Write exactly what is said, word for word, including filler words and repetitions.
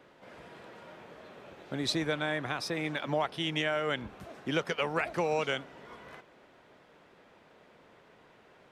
When you see the name Hassan Mouakinho and you look at the record, and